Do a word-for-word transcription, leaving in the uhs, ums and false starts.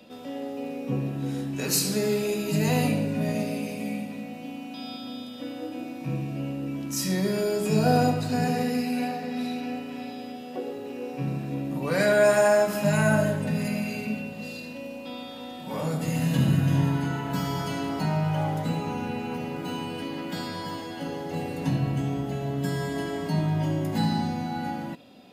This leading me to the place where I find peace again.